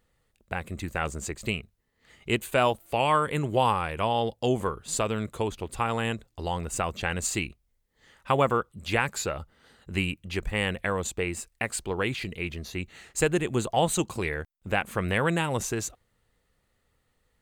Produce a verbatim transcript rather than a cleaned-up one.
back in two thousand sixteen. It fell far and wide all over southern coastal Thailand along the South China Sea. However, JAXA, the Japan Aerospace Exploration Agency, said that it was also clear that from their analysis